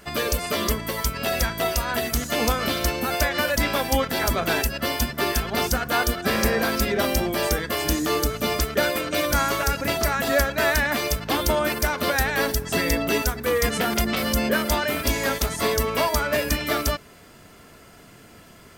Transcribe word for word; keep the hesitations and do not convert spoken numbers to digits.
E a comadre me empurrando. A pegada de mamute, caba velho. E a moçada no terreiro atira fogo sem tiro. E a meninada brinca de ené, amor e café sempre na mesa. E a moreninha pra cima com alegria.